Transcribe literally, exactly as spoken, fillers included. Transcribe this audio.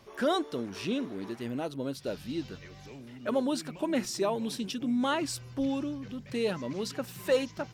cantam o jingle em determinados momentos da vida, é uma música comercial no sentido mais puro do termo, a música feita